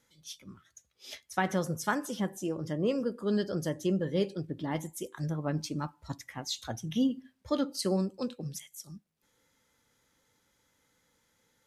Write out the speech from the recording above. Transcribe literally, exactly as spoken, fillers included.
nicht gemacht. zwanzig zwanzig hat sie ihr Unternehmen gegründet und seitdem berät und begleitet sie andere beim Thema Podcast-Strategie, Produktion und Umsetzung.